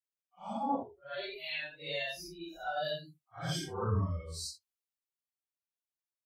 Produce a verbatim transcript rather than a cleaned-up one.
Oh. Right? And yeah, C Ds. Uh, I should order one of those.